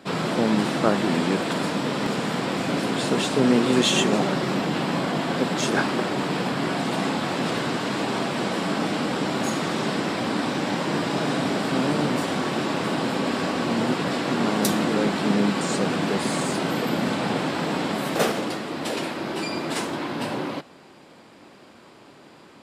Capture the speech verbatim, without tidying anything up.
コンパリュー、そして目印はこっちだ。